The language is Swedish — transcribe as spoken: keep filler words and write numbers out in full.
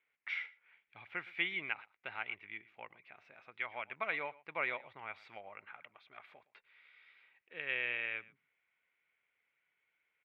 Jag har förfinat det här intervjuformen kan jag säga. Så att jag har, det är bara jag, det är bara jag och så har jag svaren här de som jag har fått. Eh,